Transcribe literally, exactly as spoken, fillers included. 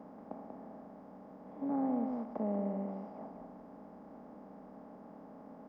на стс.